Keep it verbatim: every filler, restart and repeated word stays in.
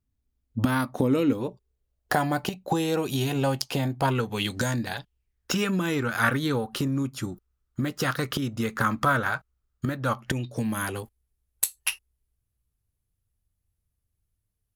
Bar Kololo kama kikwero iye loc ken pa lobo Uganda tye mairo aryo ki nucu me cake ki idye Kampala me dok tung kumalo.